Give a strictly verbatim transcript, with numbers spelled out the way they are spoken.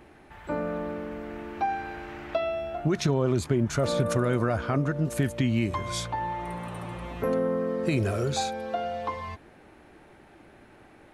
Which Oil has been trusted for over one hundred fifty years. He knows.